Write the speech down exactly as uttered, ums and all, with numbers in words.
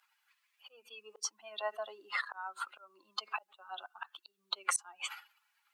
Heddi fydd y tymheredd ar ei uchaf rhwng un deg pedwar ac un deg saith.